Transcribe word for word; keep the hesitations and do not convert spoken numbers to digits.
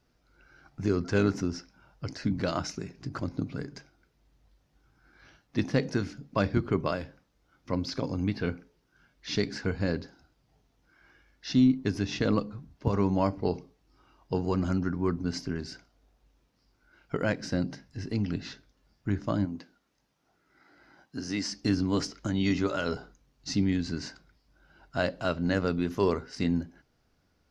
The alternatives are too ghastly to contemplate. Detective by hook or by, from Scotland Meter, shakes her head. She is the Sherlock Poirot Marple of one hundred word mysteries. Her accent is English, refined. This is most unusual, she muses. I have never before seen